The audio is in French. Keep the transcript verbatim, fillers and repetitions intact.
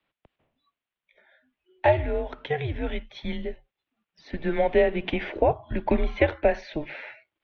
Alors qu'arriverait-il ? se demandait avec effroi le commissaire Passauf.